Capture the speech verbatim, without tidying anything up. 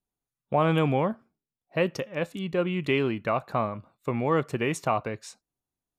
Want to know more? Head to F E W daily dot com for more of today's topics.